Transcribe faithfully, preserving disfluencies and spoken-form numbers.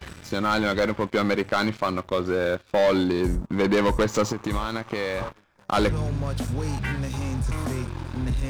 nazionali magari un po' più americani fanno cose folli. Vedevo questa settimana che alle